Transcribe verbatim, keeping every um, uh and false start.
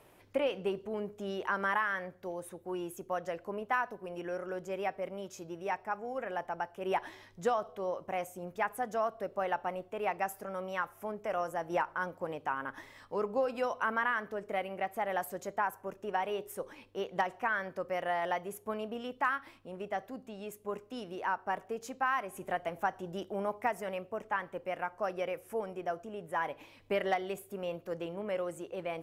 Tre dei punti amaranto su cui si poggia il comitato, quindi l'orologeria Pernici di via Cavour, la tabaccheria Giotto presso in piazza Giotto e poi la panetteria Gastronomia Fonterosa via Anconetana. Orgoglio amaranto, oltre a ringraziare la società sportiva Arezzo e Dal Canto per la disponibilità, invita tutti gli sportivi a partecipare. Si tratta infatti di un'occasione importante per raccogliere fondi da utilizzare per l'allestimento dei numerosi eventi